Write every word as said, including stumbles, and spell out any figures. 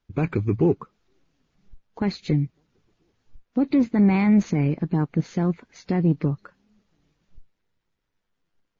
Back of the book. Question. What does the man say about the self-study book?